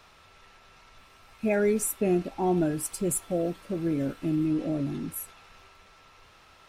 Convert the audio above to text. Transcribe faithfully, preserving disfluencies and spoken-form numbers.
Harry spent almost his whole career in New Orleans.